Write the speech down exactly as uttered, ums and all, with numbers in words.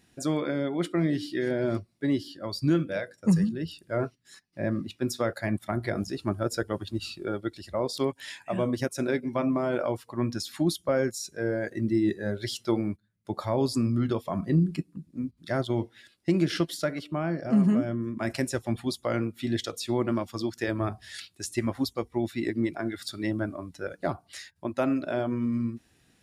Also äh, ursprünglich äh, bin ich aus Nürnberg tatsächlich. Mhm. Ja. Ähm, ich bin zwar kein Franke an sich, man hört es ja, glaube ich, nicht äh, wirklich raus so, aber ja. mich hat es dann irgendwann mal aufgrund des Fußballs äh, in die äh, Richtung Burghausen, Mühldorf am Inn, ja, so hingeschubst, sag ich mal. Ja, mhm. weil man kennt es ja vom Fußball, viele Stationen, man versucht ja immer, das Thema Fußballprofi irgendwie in Angriff zu nehmen und äh, ja, und dann ähm,